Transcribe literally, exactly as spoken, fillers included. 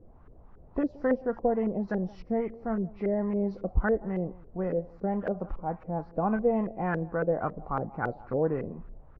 This first recording is done straight from Jeremy's apartment with friend of the podcast Donovan and brother of the podcast Jordan.